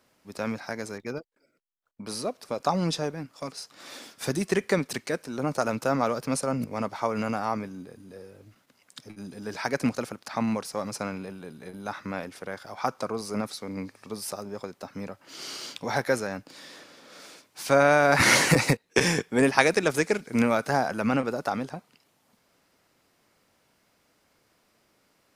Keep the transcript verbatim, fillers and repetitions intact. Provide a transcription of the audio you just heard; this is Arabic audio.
بتعمل حاجة زي كده. بالظبط، فطعمه مش هيبان خالص. فدي تركة من التركات اللي انا اتعلمتها مع الوقت، مثلا وانا بحاول ان انا اعمل ال- ال- الحاجات المختلفة اللي بتتحمر، سواء مثلا ال- ال- اللحمة، الفراخ، او حتى الرز نفسه، إن الرز ساعات بياخد التحميرة، وهكذا يعني. ف من الحاجات اللي افتكر ان وقتها لما انا بدأت اعملها،